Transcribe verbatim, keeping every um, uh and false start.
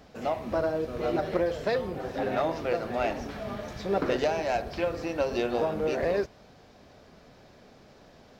El nombre, para el, la presencia. El nombre nomás. Es una presencia. Ya en acción sí nos dio los